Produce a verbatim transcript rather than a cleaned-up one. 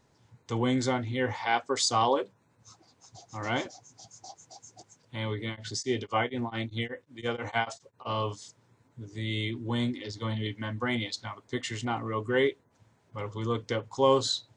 The wings on here, half are solid. All right. And we can actually see a dividing line here. The other half of the wing is going to be membranous. Now the picture's not real great, but if we looked up close,